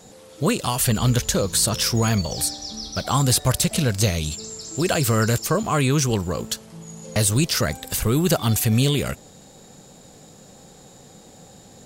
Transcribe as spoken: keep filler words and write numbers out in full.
We often undertook such rambles, but on this particular day, we diverted from our usual route as we trekked through the unfamiliar.